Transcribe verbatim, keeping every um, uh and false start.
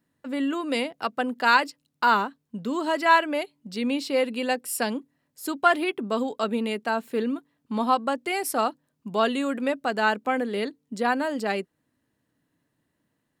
विल्लूमे अपन काज आ दू हजार मे जिमी शेरगिलक सङ्ग सुपरहिट बहु अभिनेता फिल्म मोहब्बतें सँ बॉलीवुडमे पदार्पण लेल जानल जाइत।